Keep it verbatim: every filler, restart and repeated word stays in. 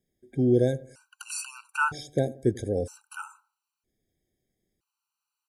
Petrovska.